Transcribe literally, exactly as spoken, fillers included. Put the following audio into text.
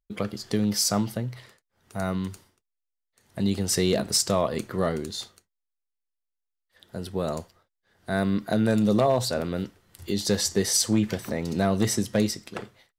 look like it's doing something. Um, and you can see at the start it grows as well. Um, and then the last element is just this sweeper thing. Now this is basically